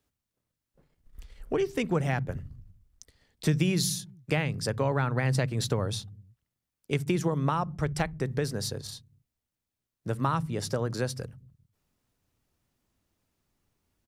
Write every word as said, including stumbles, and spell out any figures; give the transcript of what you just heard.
What do you think would happen to these gangs that go around ransacking stores if these were mob-protected businesses? The mafia still existed.